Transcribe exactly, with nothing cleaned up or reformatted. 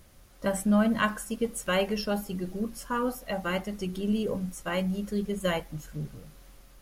Das neunachsige zweigeschossige Gutshaus erweiterte Gilly um zwei niedrige Seitenflügel.